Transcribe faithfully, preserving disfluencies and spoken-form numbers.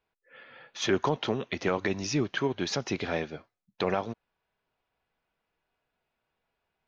Ce canton était organisé autour de Saint-Égrève dans l'arrondissement.